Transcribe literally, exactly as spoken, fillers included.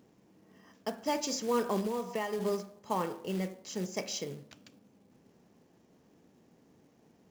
A pledge is one or more valuable pawn in a transaction.